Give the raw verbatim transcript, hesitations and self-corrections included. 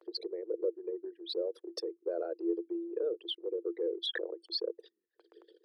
His commandment, love your neighbors yourself. We take that idea to be, oh, just whatever goes, kind of like you said.